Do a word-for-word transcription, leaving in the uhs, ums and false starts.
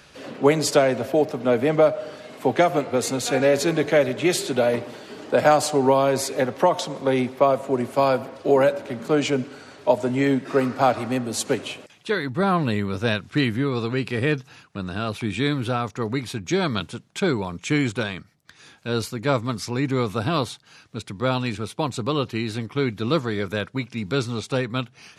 Wednesday, the fourth of November, for government business, and as indicated yesterday, the House will rise at approximately five forty-five or at the conclusion of the new Green Party member's speech. Jerry Brownlee with that preview of the week ahead when the House resumes after a week's adjournment at two on Tuesday. As the government's Leader of the House, Mr Brownlee's responsibilities include delivery of that weekly business statement